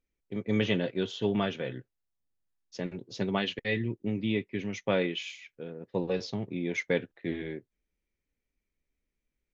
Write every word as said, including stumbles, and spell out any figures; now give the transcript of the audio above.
im- imagina, eu sou o mais velho. Sendo, sendo o mais velho, um dia que os meus pais eh, faleçam, e eu espero que,